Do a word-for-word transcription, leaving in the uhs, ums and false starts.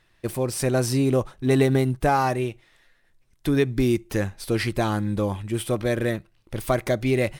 forse l'asilo, le elementari, to the beat sto citando, giusto per, per far capire